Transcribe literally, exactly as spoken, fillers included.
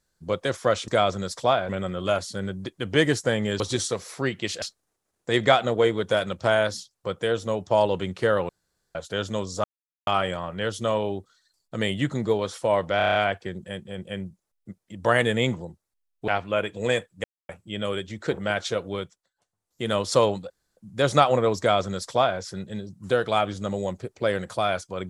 but they're fresh guys in this class, man, nonetheless. And the, the biggest thing is it's just a freakish. They've gotten away with that in the past, but there's no Paolo Banchero. There's no Zion. There's no, I mean, you can go as far back and and and, and Brandon Ingram, athletic length guy, you know, that you couldn't match up with, you know, so there's not one of those guys in this class. And, and Derek Lively's number one player in the class, but